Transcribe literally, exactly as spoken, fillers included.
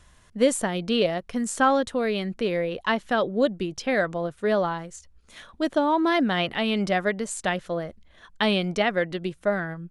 This idea, consolatory in theory, I felt would be terrible if realized. With all my might I endeavored to stifle it. I endeavored to be firm.